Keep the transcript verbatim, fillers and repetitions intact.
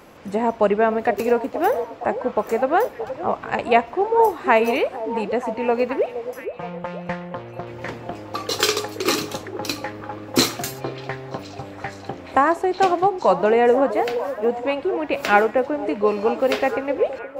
जहाँ परिबा आम काटिक रखिथिबा ताकू पकेदबा याकू मु हाई रे दीटा सीटी लगे देबी। ता सहित हम कदली आलू भजा जो कि मुझे आलूटा को एमती गोल गोल कर काटी नेबी।